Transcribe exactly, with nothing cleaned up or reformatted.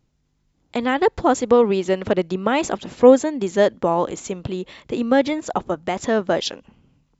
Another plausible reason for the demise of the frozen dessert ball is simply the emergence of a better version